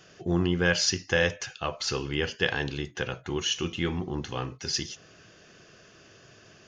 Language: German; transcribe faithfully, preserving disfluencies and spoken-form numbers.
Universität, absolvierte ein Literaturstudium und wandte sich